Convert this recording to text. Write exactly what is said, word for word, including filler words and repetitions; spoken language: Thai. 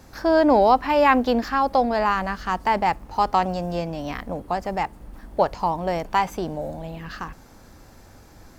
คือหนูว่าพยายามกินข้าวตรงเวลานะคะแต่แบบพอตอนเย็นๆอย่างเงี้ยหนูก็จะแบบปวดท้องเลยใต้สี่โมงอะไรเงี้ยค่ะ